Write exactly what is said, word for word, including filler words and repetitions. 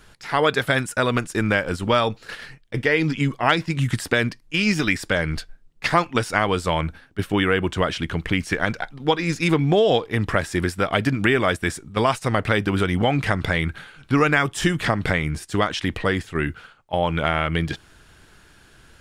tower defense elements in there as well. A game that you, I think you could spend, easily spend countless hours on before you're able to actually complete it. And what is even more impressive is that I didn't realize this. The last time I played, there was only one campaign. There are now two campaigns to actually play through on um, in